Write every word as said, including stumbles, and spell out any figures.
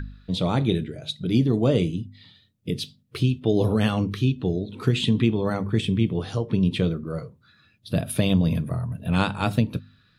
And so I get addressed. But either way, it's people around people, Christian people around Christian people helping each other grow. It's that family environment. And I, I think the